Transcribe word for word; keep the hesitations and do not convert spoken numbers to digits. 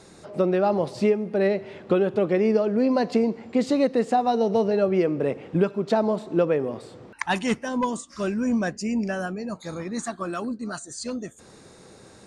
donde vamos siempre con nuestro querido Luis Machín, que llega este sábado dos de noviembre. Lo escuchamos, lo vemos. Aquí estamos con Luis Machín, nada menos que regresa con la última sesión de...